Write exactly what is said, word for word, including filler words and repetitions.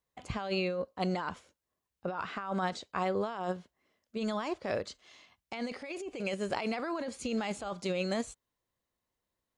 tell you enough about how much I love being a life coach. And the crazy thing is, is I never would have seen myself doing this